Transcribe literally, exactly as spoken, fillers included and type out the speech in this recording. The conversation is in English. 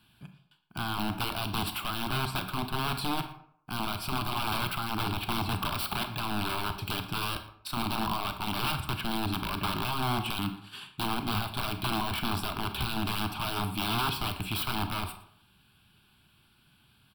And they add these triangles that come towards you, and like some of them are low triangles, which means you've got to squat down low to get to it. Some of them are like on the left, which means you've got to do a lunge, and you know, you have to like do motions that will turn the entire view. So like if you swing both